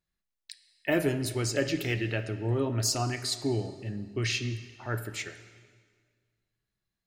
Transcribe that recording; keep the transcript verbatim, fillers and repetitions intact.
Evans was educated at the Royal Masonic School in Bushey, Hertfordshire.